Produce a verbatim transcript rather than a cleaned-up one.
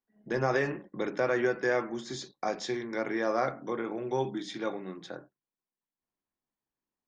Dena den, bertara joatea guztiz atsegingarria da gaur egungo bizilagunontzat.